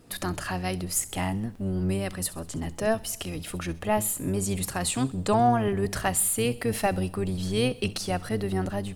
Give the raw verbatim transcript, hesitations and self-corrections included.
tout un travail de scan où on met après sur ordinateur, puisqu'il faut que je place mes illustrations dans le tracé que fabrique Olivier et qui après deviendra du